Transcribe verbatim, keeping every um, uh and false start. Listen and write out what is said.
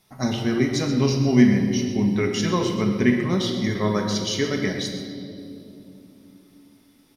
Es realitzen dos moviments: contracció dels ventricles i relaxació d'aquests.